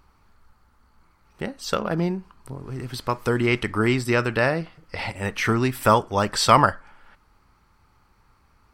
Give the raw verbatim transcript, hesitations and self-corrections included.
Yeah, so, I mean, it was about thirty-eight degrees the other day, and it truly felt like summer.